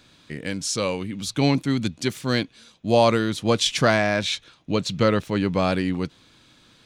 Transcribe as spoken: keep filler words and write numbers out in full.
And so he was going through the different waters, what's trash, what's better for your body, what